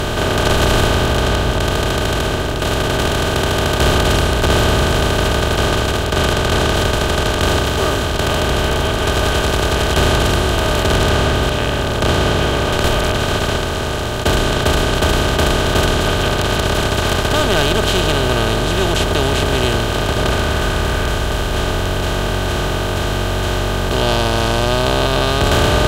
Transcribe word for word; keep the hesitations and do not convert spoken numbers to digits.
이렇게 얘기하는구나. 이백오십 대 오십 밀리미터. 와.